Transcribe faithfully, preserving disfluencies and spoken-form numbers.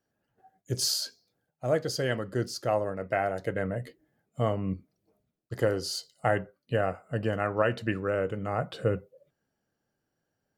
it's, I like to say I'm a good scholar and a bad academic, um, because I, yeah, again, I write to be read and not to